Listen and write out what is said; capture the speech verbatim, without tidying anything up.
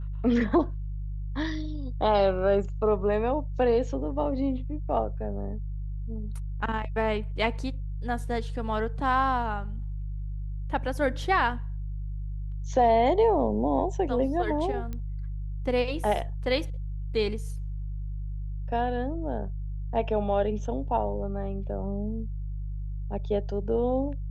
É, mas o problema é o preço do baldinho de pipoca, né? Hum. Ai, velho. E aqui na cidade que eu moro tá. Tá pra sortear. Sério? Nossa, que Estão legal. sorteando. Três. É, Três deles. caramba. É que eu moro em São Paulo, né? Então aqui é tudo